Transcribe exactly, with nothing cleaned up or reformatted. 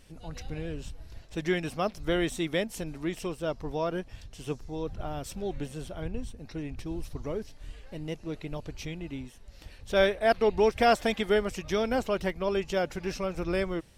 Entrepreneurs. So during this month, various events and resources are provided to support uh, small business owners, including tools for growth and networking opportunities. So Outdoor Broadcast, thank you very much for joining us. I'd like to acknowledge uh, Traditional Owners of the Land.